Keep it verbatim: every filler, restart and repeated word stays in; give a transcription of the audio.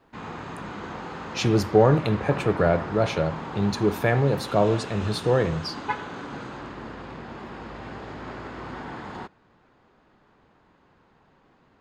She was born in Petrograd, Russia, into a family of scholars and historians.